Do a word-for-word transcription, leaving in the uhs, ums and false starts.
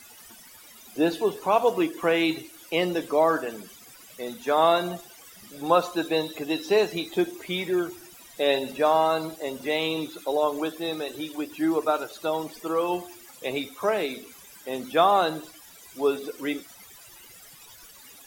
This was probably prayed in the garden. And John must have been, because it says he took Peter and John and James along with him, and he withdrew about a stone's throw, and he prayed. And John was re-